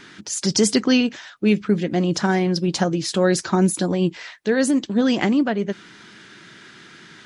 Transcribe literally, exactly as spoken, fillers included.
Statistically, we've proved it many times. We tell these stories constantly. There isn't really anybody that